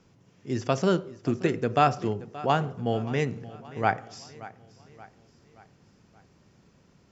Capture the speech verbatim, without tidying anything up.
It's faster to take the bus to One Monument Rise.